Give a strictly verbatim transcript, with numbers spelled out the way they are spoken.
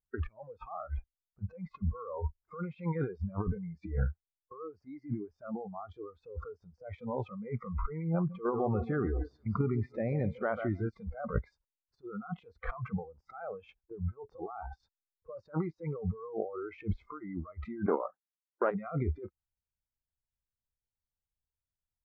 Home was hard, but thanks to Burrow, furnishing it has never been easier. Burrow's easy-to-assemble modular sofas and sectionals are made from premium, durable materials, including stain and scratch-resistant fabrics. So they're not just comfortable and stylish, they're built to last. Plus, every single Burrow order ships free right to your door. Right now, get fifty